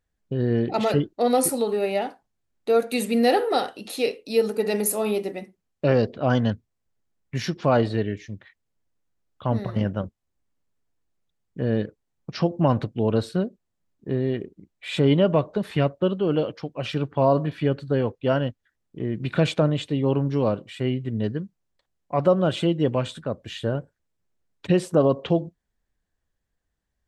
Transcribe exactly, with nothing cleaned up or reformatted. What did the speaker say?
Ee, Ama şey o nasıl oluyor ya? dört yüz bin lira mı? iki yıllık ödemesi on yedi bin. evet, aynen. Düşük faiz veriyor çünkü Hmm. kampanyadan. Ee, Çok mantıklı orası. Ee, Şeyine baktım, fiyatları da öyle çok aşırı pahalı bir fiyatı da yok. Yani e, birkaç tane işte yorumcu var, şeyi dinledim. Adamlar şey diye başlık atmış ya. Tesla ve Tog